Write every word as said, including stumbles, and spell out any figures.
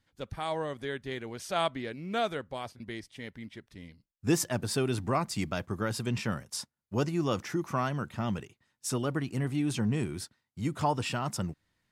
the power of their data. Wasabi, another Boston-based championship team. This episode is brought to you by Progressive Insurance. Whether you love true crime or comedy, celebrity interviews or news, you call the shots on